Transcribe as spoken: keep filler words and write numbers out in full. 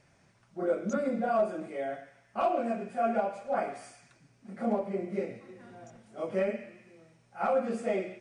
with a million dollars in here, I wouldn't have to tell y'all twice to come up here and get it. Okay? I would just say,